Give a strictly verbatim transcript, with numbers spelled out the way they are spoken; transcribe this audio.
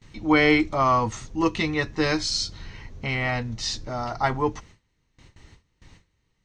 way of looking at this, and uh, I will